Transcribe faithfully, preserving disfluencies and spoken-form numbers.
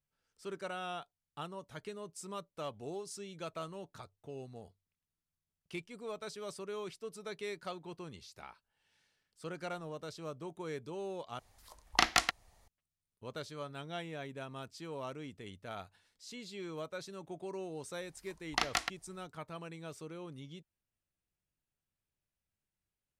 それからあの竹の詰まった防水型の格好も。結局私はそれを一つだけ買うことにした。それからの私はどこへどうあ私は長い間街を歩いていた。始終私の心を押さえつけていた不吉な塊がそれを握って